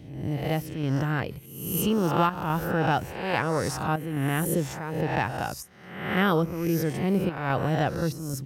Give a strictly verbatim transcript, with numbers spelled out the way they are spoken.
Pedestrian died. The scene was blocked off for about three hours, causing massive traffic backups. Now, authorities are trying to figure out why that person was